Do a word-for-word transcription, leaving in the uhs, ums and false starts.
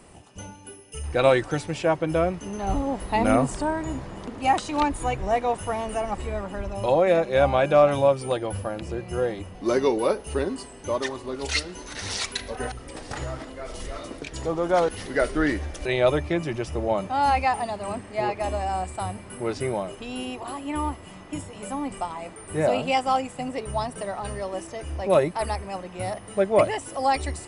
Got all your Christmas shopping done? No, I haven't no? even started. Yeah, she wants like Lego Friends. I don't know if you've ever heard of those. Oh yeah, yeah, my daughter loves Lego Friends. They're great. Lego what? Friends? Daughter wants Lego Friends? Okay. Go, go, go. We got three. Any other kids or just the one? Uh, I got another one. Yeah, I got a uh, son. What does he want? He, well, you know, he's he's only five. Yeah. So he has all these things that he wants that are unrealistic. Like, like I'm not going to be able to get. Like what? Like this electric